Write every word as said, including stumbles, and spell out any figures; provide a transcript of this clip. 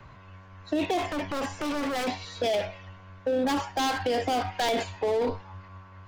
She takes control of Single's relationship, but he must not be so vengeful.